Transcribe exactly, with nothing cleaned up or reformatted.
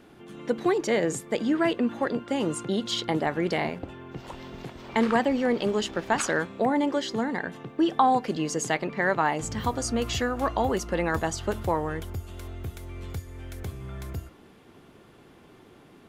The point is that you write important things each and every day. And whether you're an English professor or an English learner, we all could use a second pair of eyes to help us make sure we're always putting our best foot forward.